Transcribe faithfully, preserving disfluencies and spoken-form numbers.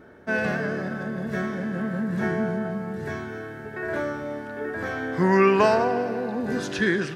Who lost his